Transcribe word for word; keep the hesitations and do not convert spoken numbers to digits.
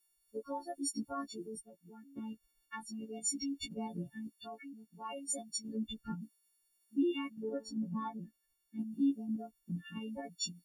The cause of his departure was that one night, as we were sitting together and talking of wives and children to come, we had words in the matter, and he went off in high dudgeon.